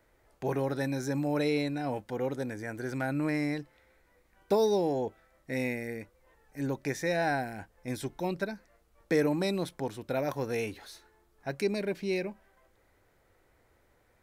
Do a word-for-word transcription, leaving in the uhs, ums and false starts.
por órdenes de Morena o por órdenes de Andrés Manuel. Todo eh, en lo que sea en su contra, pero menos por su trabajo de ellos. ¿A qué me refiero?